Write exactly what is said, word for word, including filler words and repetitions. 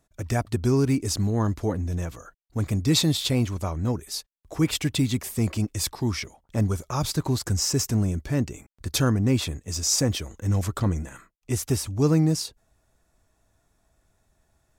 Adaptability is more important than ever. When conditions change without notice, quick strategic thinking is crucial. And with obstacles consistently impending, determination is essential in overcoming them. It's this willingness